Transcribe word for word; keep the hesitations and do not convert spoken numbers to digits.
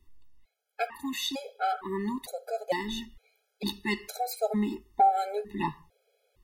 Accroché à un autre cordage, il peut être transformé en un nœud plat.